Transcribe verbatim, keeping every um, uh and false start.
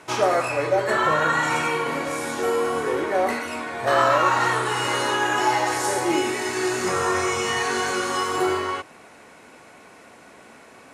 Sharp, way back and forth. There you go. And